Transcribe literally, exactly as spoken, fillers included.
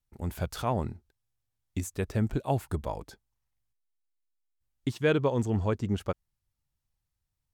und Vertrauen ist der Tempel aufgebaut. Ich werde bei unserem heutigen Spaziergang